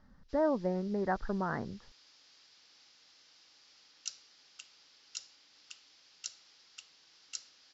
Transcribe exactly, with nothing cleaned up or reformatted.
Belvane made up her mind.